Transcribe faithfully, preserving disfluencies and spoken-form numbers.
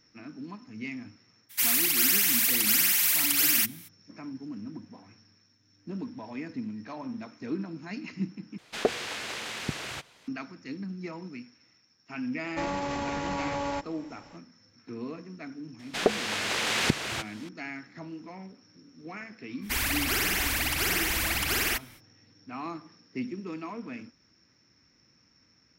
là nó cũng mất thời gian rồi. Mà quý vị biết mình tìm cái tâm của mình, cái tâm của mình nó bực bội. Nó bực bội thì mình coi, mình đọc chữ nó không thấy. Mình đọc cái chữ nó không vô quý vị. Thành ra chúng ta tu tập hết, cửa chúng ta cũng phải thấy là chúng ta không có quá kỹ. Đó, thì chúng tôi nói về